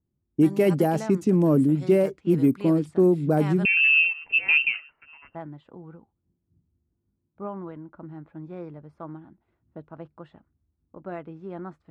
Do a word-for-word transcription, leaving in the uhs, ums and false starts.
Ikeja City Mall jẹ́ ibì kan tó gbajúmọ̀. Vänners oro. Bronwyn kom hem från Yale över sommaren för ett par veckor sedan och började genast